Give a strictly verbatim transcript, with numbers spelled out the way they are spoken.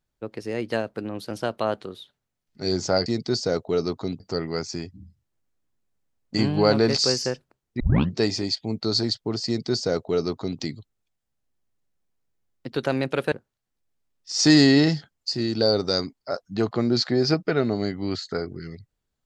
lo que sea, y ya, pues no usan zapatos. Exacto. Siento está de acuerdo con tú, algo así. Mm, Igual el ok, puede ser. cincuenta y seis punto seis por ciento está de acuerdo contigo. ¿Y tú también prefieres? Sí, sí, la verdad. ah, Yo conduzco eso, pero no me gusta, güey.